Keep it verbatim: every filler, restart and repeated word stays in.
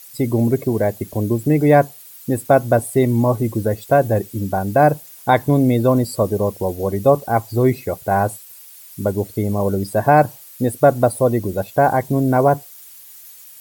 چه گمرک او را تکاندوز میگوید نسبت به سه ماه گذشته در این بندر اکنون میزان صادرات و واردات افزایش یافته است. به گفته مولوی سحر نسبت به سال گذشته اکنون نود